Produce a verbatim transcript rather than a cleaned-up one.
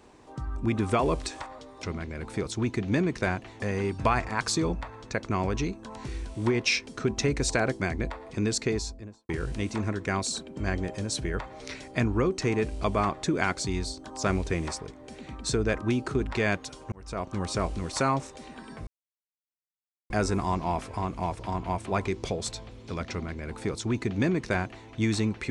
We developed electromagnetic field, so we could mimic that, a biaxial technology, which could take a static magnet, in this case in a sphere, an eighteen hundred Gauss magnet in a sphere, and rotate it about two axes simultaneously, so that we could get north-south, north-south, north-south as an on-off, on-off, on-off, like a pulsed electromagnetic field. So we could mimic that using pure